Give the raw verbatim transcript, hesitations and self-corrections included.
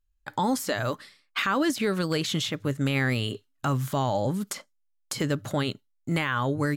Also, how has your relationship with Mary evolved to the point now where